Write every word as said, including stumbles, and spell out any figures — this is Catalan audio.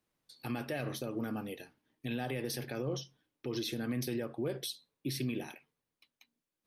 Amateurs d'alguna manera, en l'àrea de cercadors, posicionaments de lloc webs i similar.